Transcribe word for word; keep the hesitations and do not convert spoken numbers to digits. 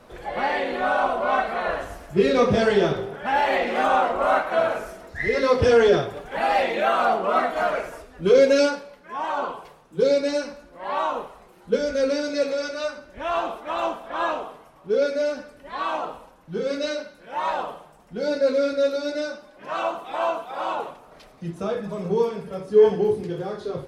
Pay your workers! Velo carrier! Pay your workers! Velo carrier! Pay your workers! Löhne! Rauf! Löhne! Rauf! Löhne, Löhne, Löhne! Rauf, rauf, rauf! Löhne! Rauf! Löhne! Rauf! Löhne, Löhne, Löhne! Rauf, rauf, rauf! Die Zeiten von hoher Inflation rufen Gewerkschaften